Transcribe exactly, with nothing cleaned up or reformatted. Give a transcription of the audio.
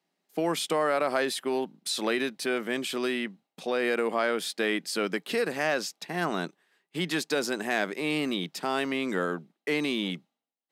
four-star out of high school, slated to eventually play at Ohio State. So the kid has talent. He just doesn't have any timing or any